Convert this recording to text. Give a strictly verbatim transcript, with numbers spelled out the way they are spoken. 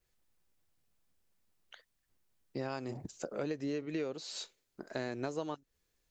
Yani öyle diyebiliyoruz. Ee, ne zaman